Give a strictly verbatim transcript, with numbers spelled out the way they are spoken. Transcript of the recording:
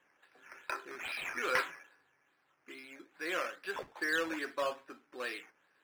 They should be, they are just barely above the blade.